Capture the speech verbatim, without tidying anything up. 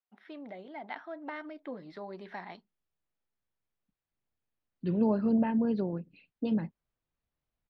Phim đấy là đã hơn ba mươi tuổi rồi thì phải. Đúng rồi, hơn ba mươi rồi. Nhưng mà